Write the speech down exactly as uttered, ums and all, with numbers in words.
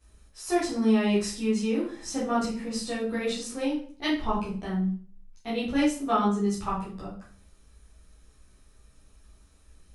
"Certainly I excuse you," said Monte Cristo graciously, "and pocket them." And he placed the bonds in his pocket book.